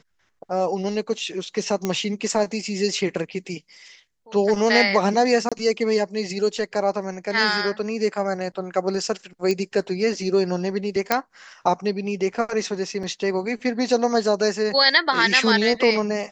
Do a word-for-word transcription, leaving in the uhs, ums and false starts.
अ, उन्होंने कुछ उसके साथ मशीन के साथ ही चीजें छेड़ रखी थी। हो तो सकता उन्होंने है। बहाना भी ऐसा दिया कि भाई आपने जीरो चेक करा था। मैंने कहा नहीं, जीरो हाँ। तो नहीं देखा मैंने। तो उनका बोले सर फिर वही दिक्कत हुई है, जीरो इन्होंने भी नहीं देखा, आपने भी नहीं देखा, और इस वजह से मिस्टेक हो गई। फिर भी चलो मैं ज्यादा ऐसे वो है ना, बहाना इशू मार नहीं रहे है तो थे। उन्होंने